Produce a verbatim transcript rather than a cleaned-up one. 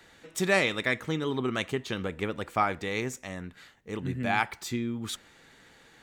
Today, like I cleaned a little bit of my kitchen, but give it like five days and it'll be mm-hmm. back to